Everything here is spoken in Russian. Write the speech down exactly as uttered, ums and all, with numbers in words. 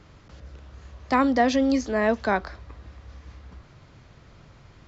там даже не знаю как